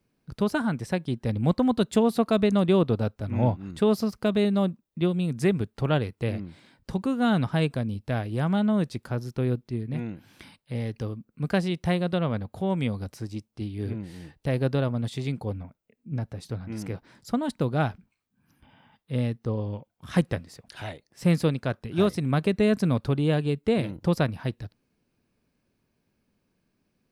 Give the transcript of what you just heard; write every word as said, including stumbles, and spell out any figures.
土佐藩ってさっき言ったようにもともと長宗我部の領土だったのを、うんうん、長宗我部の領民全部取られて、うん、徳川の配下にいた山内和豊っていうね、うんえー、と昔大河ドラマの光明が辻っていう、うんうん、大河ドラマの主人公のなった人なんですけど、うん、その人が、えー、と入ったんですよ、はい、戦争に勝って、はい、要するに負けたやつのを取り上げて、うん、土佐に入った